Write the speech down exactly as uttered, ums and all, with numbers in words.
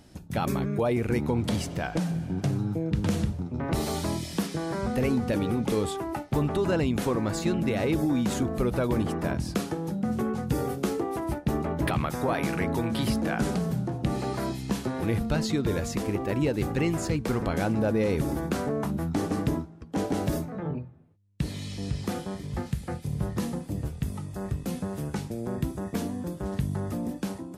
Camacuay Reconquista. treinta minutos con toda la información de AEBU y sus protagonistas. Camacuay Reconquista. Un espacio de la Secretaría de Prensa y Propaganda de AEBU.